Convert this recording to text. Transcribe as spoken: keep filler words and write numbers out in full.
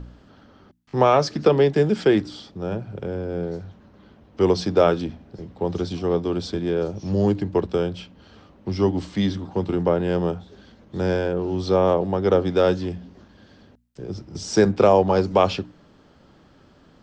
mas que também tem defeitos, né? É, velocidade contra esses jogadores seria muito importante. Um jogo físico contra o Ibanema, né? Usar uma gravidade central mais baixa